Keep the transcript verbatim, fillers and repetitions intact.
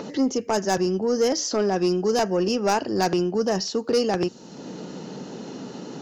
Les principals avingudes són l'avinguda Bolívar, l'avinguda Sucre i l'avinguda